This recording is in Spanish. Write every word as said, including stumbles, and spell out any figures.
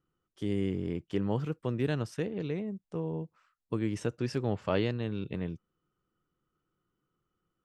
que, que el mouse respondiera, no sé, lento, o que quizás tuviese como falla en el, en el